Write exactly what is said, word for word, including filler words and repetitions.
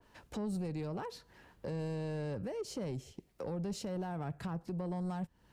poz veriyorlar ee, ve şey orada şeyler var, kalpli balonlar